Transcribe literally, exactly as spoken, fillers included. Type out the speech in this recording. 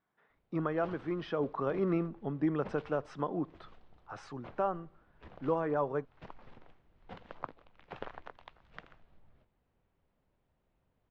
אם היה מבין שהאוקראינים עומדים לצאת לעצמאות, הסולטן לא היה הורג.